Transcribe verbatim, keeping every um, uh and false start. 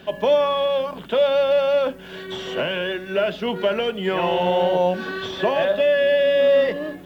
Porte, c'est la soupe à l'oignon, santé.